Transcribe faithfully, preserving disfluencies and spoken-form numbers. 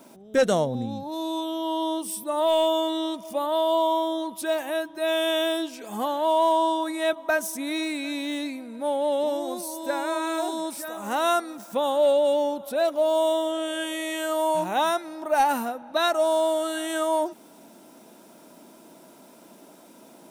بدانید فاتح دژهای بسی مست هم فاتح هم رهبر